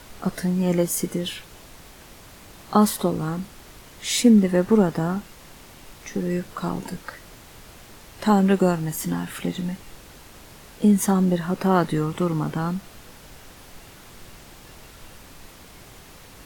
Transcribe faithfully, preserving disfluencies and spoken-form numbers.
atın yelesidir. Ast olan şimdi ve burada çürüyüp kaldık. Tanrı görmesin harflerimi. İnsan bir hata diyor durmadan.